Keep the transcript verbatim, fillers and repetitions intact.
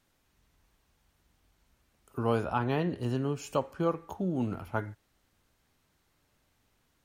Roedd angen iddyn nhw stopio'r cŵn rhag